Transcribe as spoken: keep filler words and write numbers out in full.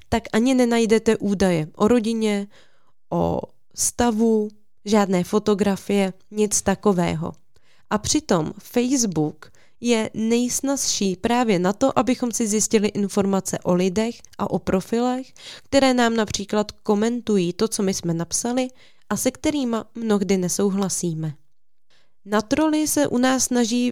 tak ani nenajdete údaje o rodině, o stavu, žádné fotografie, nic takového. A přitom Facebook je nejsnazší právě na to, abychom si zjistili informace o lidech a o profilech, které nám například komentují to, co my jsme napsali a se kterýma mnohdy nesouhlasíme. Na troly se u nás snaží